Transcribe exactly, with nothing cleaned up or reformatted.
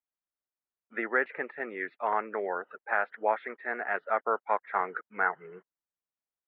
The ridge continues on north past Washington as Upper Pok Chong Mountain.